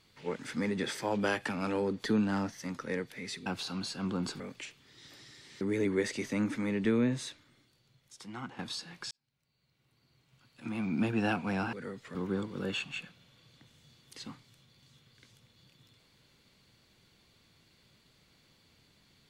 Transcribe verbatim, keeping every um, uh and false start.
Waiting for me to just fall back on that old tune now, think later pace. You have some semblance of approach. The really risky thing for me to do is, is to not have sex. I mean, maybe that way I'll have a real relationship. So.